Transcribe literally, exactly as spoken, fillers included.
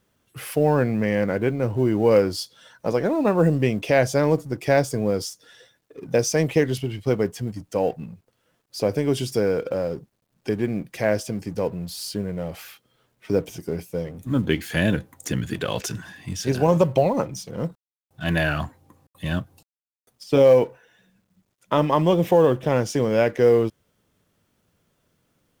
foreign man. I didn't know who he was. I was like, I don't remember him being cast. And I looked at the casting list. That same character is supposed to be played by Timothy Dalton. So I think it was just a, a they didn't cast Timothy Dalton soon enough for that particular thing. I'm a big fan of Timothy Dalton. He's, He's uh, one of the Bonds, you know? I know. Yeah. So I'm I'm looking forward to kind of seeing where that goes.